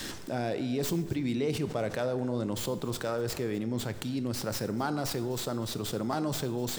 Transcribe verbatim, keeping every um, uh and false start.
Uh, y es un privilegio para cada uno de nosotros cada vez que venimos aquí. Nuestras hermanas se gozan, nuestros hermanos se gozan.